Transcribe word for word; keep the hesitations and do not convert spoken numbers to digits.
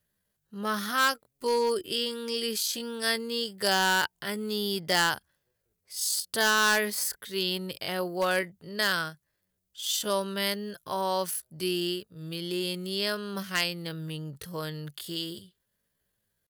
ꯃꯍꯥꯛꯄꯨ ꯏꯪ ꯂꯤꯁꯤꯡ ꯑꯅꯤꯒ ꯑꯅꯤꯗ star screen ꯑꯦꯋꯥꯔꯗꯅ showman of the millennium ꯍꯥꯏꯅ ꯃꯤꯡꯊꯣꯟꯈꯤ꯫